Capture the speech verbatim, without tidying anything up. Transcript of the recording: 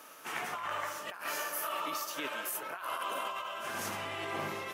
Das ist hier die Frage.